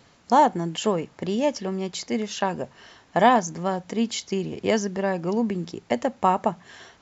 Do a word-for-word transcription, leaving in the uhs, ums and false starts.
Ладно, Джой, приятель, у меня четыре шага. Раз, два, три, четыре. Я забираю голубенький. Это папа.